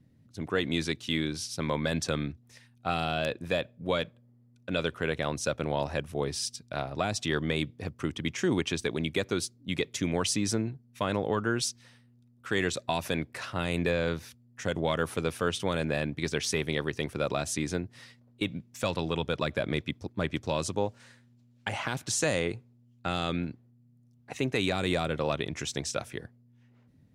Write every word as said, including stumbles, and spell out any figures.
some great music cues, some momentum, uh, that what another critic, Alan Sepinwall, had voiced uh, last year may have proved to be true, which is that when you get those, you get two more season final orders, creators often kind of tread water for the first one, and then because they're saving everything for that last season, it felt a little bit like that might be, might be plausible. I have to say, um, I think they yada yada'd a lot of interesting stuff here.